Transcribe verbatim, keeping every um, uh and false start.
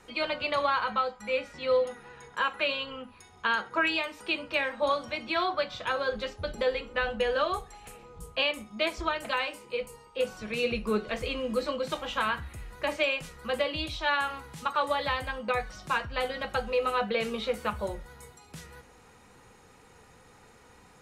video na ginawa about this yung aking uh, Korean skincare haul video, which I will just put the link down below. And this one, guys, it is really good. As in, gustong-gusto ko siya kasi madali siyang makawala ng dark spot, lalo na pag may mga blemishes ako.